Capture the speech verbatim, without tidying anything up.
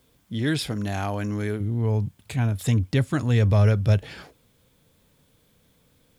years from now, and we will kind of think differently about it. But